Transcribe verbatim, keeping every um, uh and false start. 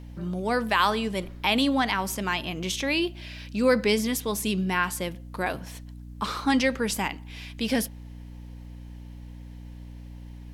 more value than anyone else in my industry, your business will see massive growth. A hundred percent. Because